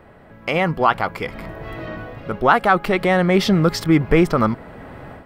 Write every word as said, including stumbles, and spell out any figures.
and Blackout Kick. The Blackout Kick animation looks to be based on the